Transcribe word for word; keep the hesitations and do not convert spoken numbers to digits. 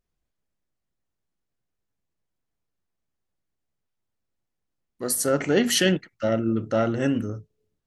بس هتلاقيه في شنك بتاع ال... بتاع الهند ده.